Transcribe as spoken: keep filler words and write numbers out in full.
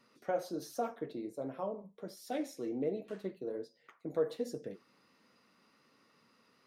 presses Socrates on how precisely many particulars can participate